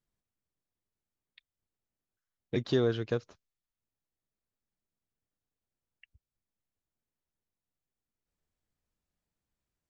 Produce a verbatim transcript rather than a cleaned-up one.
Ok, ouais, je capte.